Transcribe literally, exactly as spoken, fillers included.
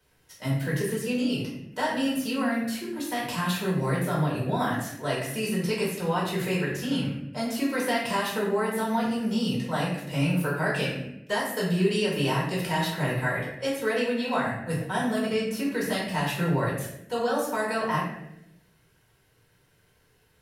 And purchase as you need. That means you earn two percent cash rewards on what you want, like season tickets to watch your favorite team, and two percent cash rewards on what you need, like paying for parking. That's the beauty of the Active Cash credit card. It's ready when you are, with unlimited two percent cash rewards. The Wells Fargo Act...